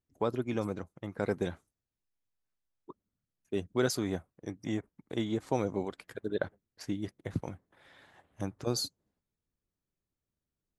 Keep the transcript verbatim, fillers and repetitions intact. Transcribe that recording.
Cuatro kilómetros en carretera. Sí, pura subida. Eh, Y, es- y es fome, po, porque es carretera. Sí, es, es fome. Entonces,